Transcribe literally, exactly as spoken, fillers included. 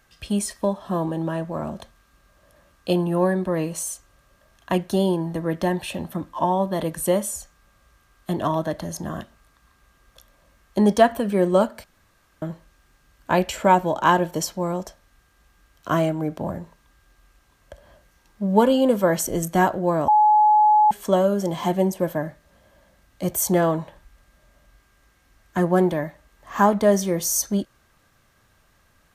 peaceful home in my world. In your embrace, I gain the redemption from all that exists and all that does not. In the depth of your look, I travel out of this world. I am reborn. What a universe is that world that flows in heaven's river. It's known. I wonder, how does your sweet